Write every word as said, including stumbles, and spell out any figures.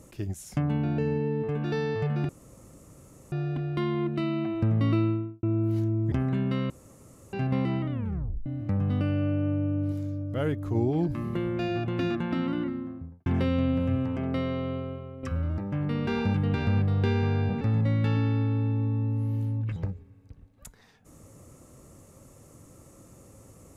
Kings. Very cool.